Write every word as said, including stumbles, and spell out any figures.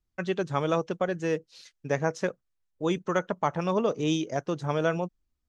যেটা ঝামেলা হতে পারে যে দেখা যাচ্ছে ওই প্রোডাক্টটা পাঠানো হলো এই এত ঝামেলার মধ্যে